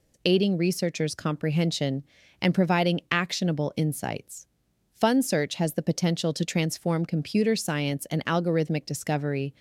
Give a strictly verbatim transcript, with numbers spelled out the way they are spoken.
aiding researchers' comprehension and providing actionable insights. FunSearch has the potential to transform computer science and algorithmic discovery